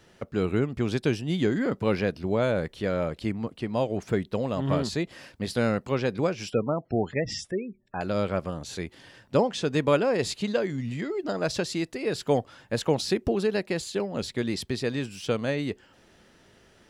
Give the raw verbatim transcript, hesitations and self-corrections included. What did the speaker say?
le rhume. Puis aux États-Unis, il y a eu un projet de loi qui, a, qui, est, qui est mort au feuilleton l'an mmh. passé, mais c'est un projet de loi justement pour rester à l'heure avancée. Donc, ce débat-là, est-ce qu'il a eu lieu dans la société? Est-ce qu'on, est-ce qu'on s'est posé la question? Est-ce que les spécialistes du sommeil